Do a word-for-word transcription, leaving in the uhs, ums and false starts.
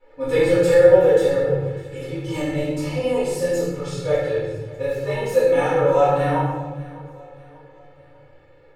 When things are terrible, they're terrible. If you can maintain a sense of perspective, that things that matter a lot now